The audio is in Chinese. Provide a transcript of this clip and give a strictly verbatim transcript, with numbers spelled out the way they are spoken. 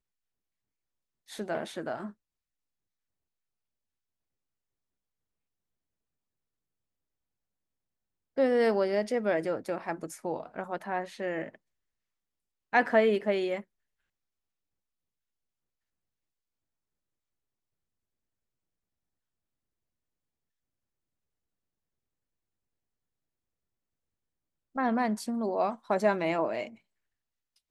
是的，是的。对对对，我觉得这本儿就就还不错。然后它是，啊，可以可以。漫漫青罗好像没有诶。